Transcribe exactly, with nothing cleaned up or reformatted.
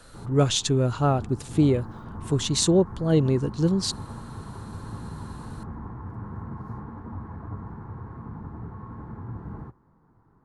rushed to her heart with fear, for she saw plainly that little